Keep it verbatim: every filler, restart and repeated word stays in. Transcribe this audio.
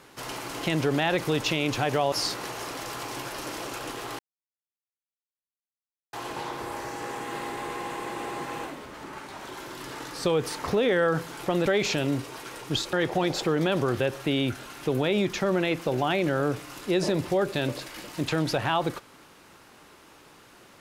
can dramatically change hydraulics. So it's clear from the illustration, there's three points to remember, that the, the way you terminate the liner is important in terms of how the